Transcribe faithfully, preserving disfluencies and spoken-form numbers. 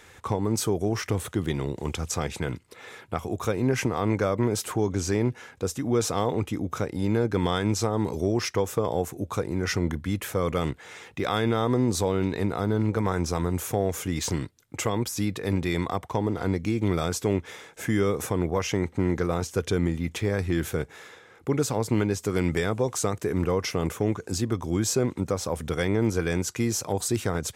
Abkommen zur Rohstoffgewinnung unterzeichnen. Nach ukrainischen Angaben ist vorgesehen, dass die U S A und die Ukraine gemeinsam Rohstoffe auf ukrainischem Gebiet fördern. Die Einnahmen sollen in einen gemeinsamen Fonds fließen. Trump sieht in dem Abkommen eine Gegenleistung für von Washington geleistete Militärhilfe. Bundesaußenministerin Baerbock sagte im Deutschlandfunk, sie begrüße, dass auf Drängen Selenskys auch Sicherheitspolitik